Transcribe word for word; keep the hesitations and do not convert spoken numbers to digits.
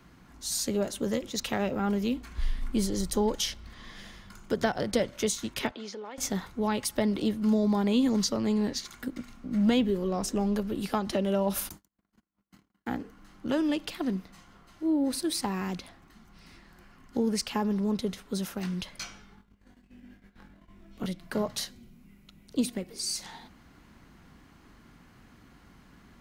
cigarettes with it. Just carry it around with you. Use it as a torch. But that don't just you can't use a lighter. Why expend even more money on something that's maybe will last longer, but you can't turn it off? And Lone Lake Cabin. Oh, so sad. All this cabin wanted was a friend, but it got newspapers.